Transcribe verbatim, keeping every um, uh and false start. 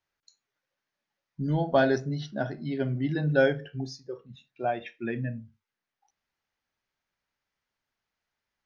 Nur weil es nicht nach ihrem Willen läuft, muss sie doch nicht gleich flennen.